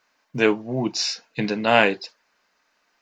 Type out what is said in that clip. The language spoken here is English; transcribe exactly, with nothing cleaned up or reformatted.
The woods in the night.